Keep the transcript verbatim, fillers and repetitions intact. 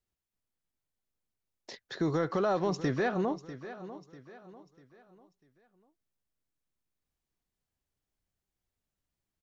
Parce que Coca-Cola avant c'était vert, non?